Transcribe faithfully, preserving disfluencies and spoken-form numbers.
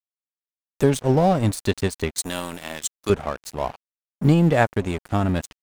There's a law in statistics known as Goodhart's Law, named after the economist